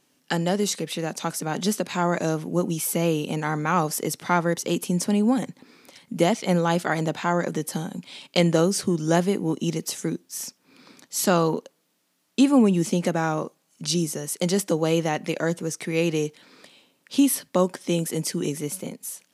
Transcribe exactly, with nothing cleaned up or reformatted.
another scripture that talks about just the power of what we say in our mouths is Proverbs eighteen twenty-one. Death and life are in the power of the tongue, and those who love it will eat its fruits. So even when you think about Jesus and just the way that the earth was created, he spoke things into existence.